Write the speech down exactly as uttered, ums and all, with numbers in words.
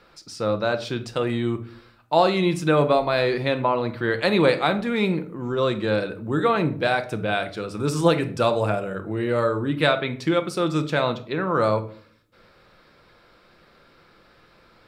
So that should tell you all you need to know about my hand modeling career. Anyway, I'm doing really good. We're going back to back, Joseph. This is like a double header. We are recapping two episodes of the challenge in a row.